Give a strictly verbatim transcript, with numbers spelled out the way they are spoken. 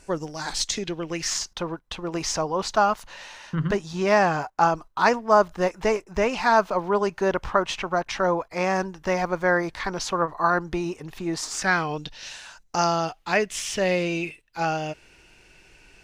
were the last two to release to re to release solo stuff. Mm-hmm. But yeah, um, I love that they they have a really good approach to retro, and they have a very kind of sort of R and B infused sound. Uh, I'd say uh,